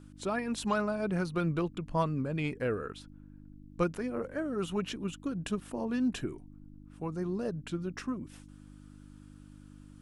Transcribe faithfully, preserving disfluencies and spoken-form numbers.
Science, my lad, has been built upon many errors, but they are errors which it was good to fall into, for they led to the truth.